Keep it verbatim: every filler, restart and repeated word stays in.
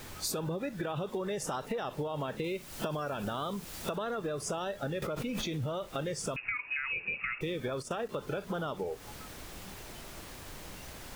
સંભવિત ગ્રાહકોને સાથે આપવા માટે તમારા નામ, તમારા વ્યવસાય અને પ્રતીક ચિહ્ન અને તે વ્યવસાય પત્રક બનાવો.